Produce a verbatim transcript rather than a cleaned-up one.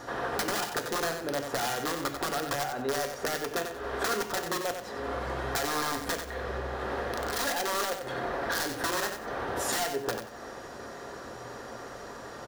أنواع كثيرة من الثعابين بتكون عندها أنياب ثابتة في مقدمة الفك. في أنياب خلفية ثابتة